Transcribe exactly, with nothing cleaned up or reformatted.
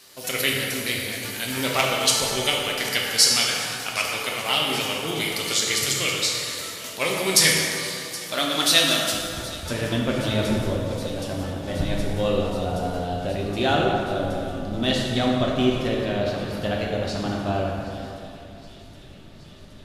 Altra feina també, en una part de l'esport local d'aquest cap de setmana, a part del carnaval i de la rua i totes aquestes coses. Per on comencem? Per on comencem, doncs? Precisament perquè no hi ha futbol per ser la setmana. No hi ha futbol territorial, només hi ha un partit que s'ha fet aquest cap de setmana per